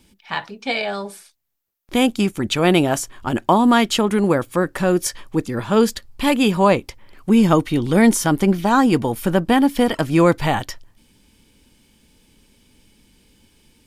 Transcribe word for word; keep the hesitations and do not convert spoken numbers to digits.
Happy tales. Thank you for joining us on All My Children Wear Fur Coats with your host, Peggy Hoyt. We hope you learned something valuable for the benefit of your pet.